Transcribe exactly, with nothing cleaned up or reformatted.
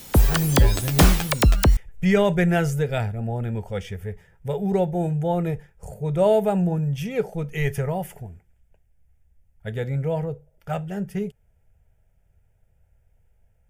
بیا به نزد قهرمان مکاشفه و او را به عنوان خدا و منجی خود اعتراف کن. اگر این راه را قبلا طی